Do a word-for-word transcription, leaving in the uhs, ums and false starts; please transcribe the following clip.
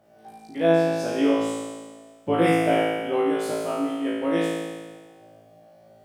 Gracias a Dios por esta gloriosa familia, por eso